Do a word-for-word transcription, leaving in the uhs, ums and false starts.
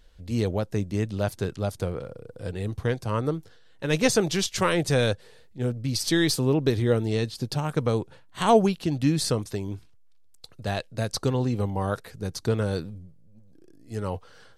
idea what they did left a, left a, an imprint on them. And I guess I'm just trying to, you know, be serious a little bit here on the edge to talk about how we can do something that that's going to leave a mark, that's going to, you know,